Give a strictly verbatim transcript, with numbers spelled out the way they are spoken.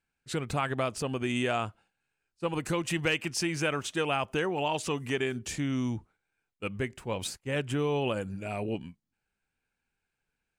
He's going to talk about some of the uh, some of the coaching vacancies that are still out there. We'll also get into the Big twelve schedule, and uh, we'll